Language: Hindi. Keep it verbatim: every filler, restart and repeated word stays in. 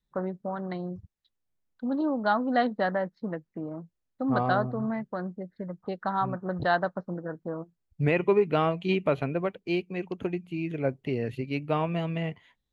कभी फोन नहीं। तो मुझे वो गांव की लाइफ ज्यादा अच्छी लगती है। तुम बताओ हाँ, तुम्हें कौन सी अच्छी लगती है, कहाँ मतलब ज्यादा पसंद करते हो? मेरे को भी गांव की ही पसंद है, बट एक मेरे को थोड़ी चीज लगती है ऐसी कि गांव में हमें